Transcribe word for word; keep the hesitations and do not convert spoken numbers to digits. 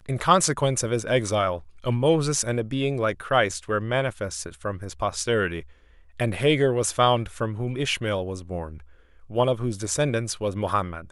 In consequence of his exile, a Moses and a being like Christ were manifested from his posterity, and Hagar was found from whom Ishmael was born, one of whose descendants was Muhammad.